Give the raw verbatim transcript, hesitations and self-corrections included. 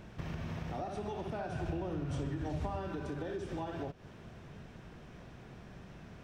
Now that's a little fast for balloons, so you're going to find that today's flight will